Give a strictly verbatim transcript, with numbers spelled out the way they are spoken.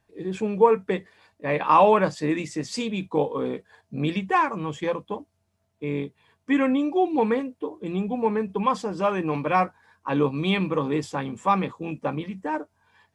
Es un golpe, eh, ahora se dice cívico-militar, eh, ¿no es cierto? Eh, pero en ningún momento, en ningún momento, más allá de nombrar a los miembros de esa infame junta militar,